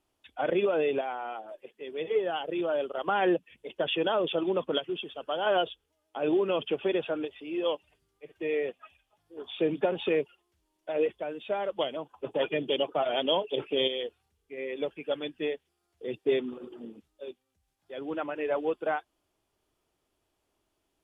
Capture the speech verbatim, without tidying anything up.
arriba de la este, vereda, arriba del ramal, estacionados, algunos con las luces apagadas. Algunos choferes han decidido este, sentarse a descansar. Bueno, esta gente enojada, ¿no? Este, que lógicamente, este, de alguna manera u otra,